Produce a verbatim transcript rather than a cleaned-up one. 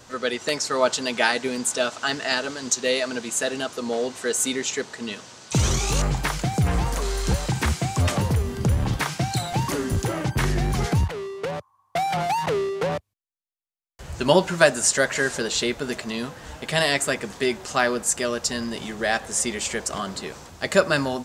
Everybody, thanks for watching A Guy Doing Stuff. I'm Adam, and today I'm going to be setting up the mold for a cedar strip canoe. The mold provides a structure for the shape of the canoe. It kind of acts like a big plywood skeleton that you wrap the cedar strips onto. I cut my mold